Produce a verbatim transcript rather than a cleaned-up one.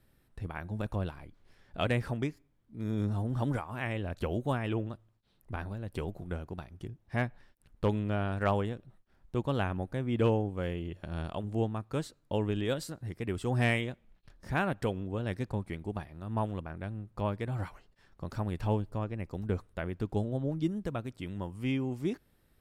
thì bạn cũng phải coi lại. Ở đây không biết, không không rõ ai là chủ của ai luôn á. Bạn phải là chủ cuộc đời của bạn chứ ha. Tuần uh, rồi á, tôi có làm một cái video về uh, ông vua Marcus Aurelius á, thì cái điều số hai á khá là trùng với lại cái câu chuyện của bạn á. Mong là bạn đang coi cái đó rồi. Còn không thì thôi, coi cái này cũng được. Tại vì tôi cũng không có muốn dính tới ba cái chuyện mà view viết